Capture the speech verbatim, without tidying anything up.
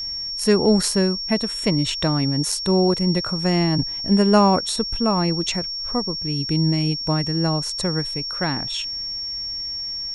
Zoo also had a finished diamond stored in the cavern and a large supply which had probably been made by the last terrific crash.